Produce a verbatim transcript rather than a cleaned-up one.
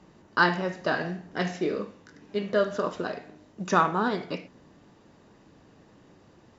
I have done I feel in terms of like drama and act